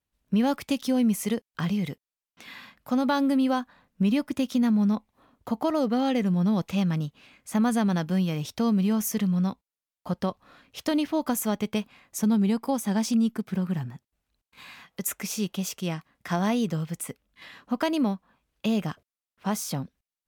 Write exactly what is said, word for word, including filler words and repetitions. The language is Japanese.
魅惑的を意味するあり得る。この番組は魅力的なもの、心奪われるものをテーマに、さまざまな分野で人を魅了するもの、こと、人にフォーカスを当てて、その魅力を探しに行くプログラム。美しい景色や可愛い動物、他にも映画、ファッション、